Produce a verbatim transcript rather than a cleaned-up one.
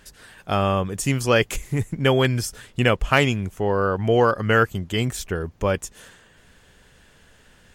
Um, it seems like no one's, you know, pining for more American Gangster, but